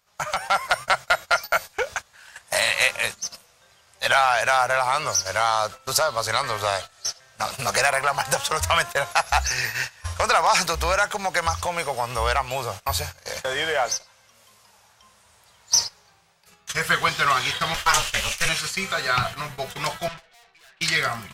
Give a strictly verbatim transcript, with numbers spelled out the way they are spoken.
eh, eh, era, era relajando, era, tú sabes, vacilando, ¿sabes? No, no quería reclamarte absolutamente nada. Contra, pa, tú, tú eras como que más cómico cuando eras mudo, no sé. Eh. Te di de alta. Jefe, cuéntenos, aquí estamos para usted. Usted necesita ya unos, unos y llegamos.